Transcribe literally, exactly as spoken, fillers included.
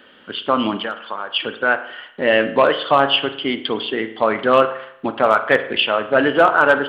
استان منجر خواهد شد و باعث خواهد شد که این توسعه پایدار متوقف بشود و لذا عربستان